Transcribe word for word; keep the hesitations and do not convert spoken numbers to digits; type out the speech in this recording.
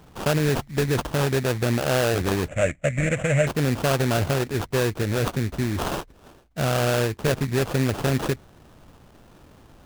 Funniest, biggest, hearted of them all. A beautiful husband and father, my heart is broken. Rest in peace. Uh, Kathy Griffin, the friendship